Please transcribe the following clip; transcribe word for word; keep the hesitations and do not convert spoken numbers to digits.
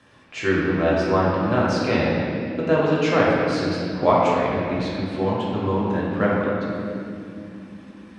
True, the red's line did not scan, but that was a trifle since the quatrain at least conformed to the mode then prevalent.